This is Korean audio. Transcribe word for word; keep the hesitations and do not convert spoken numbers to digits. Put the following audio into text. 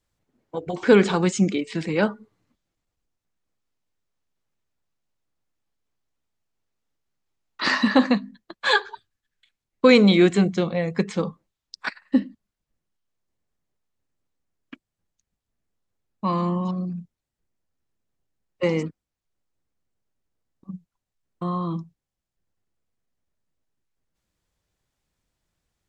어, 목표를 잡으신 게 있으세요? 코인이 요즘 좀, 예, 그쵸. 어, 네. 아,